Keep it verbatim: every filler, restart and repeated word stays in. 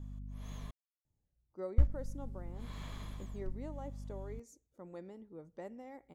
Grow your personal brand and hear real-life stories from women who have been there